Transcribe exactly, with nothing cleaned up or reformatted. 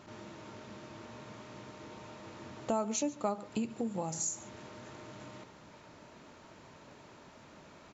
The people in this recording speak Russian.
Так же, как и у вас.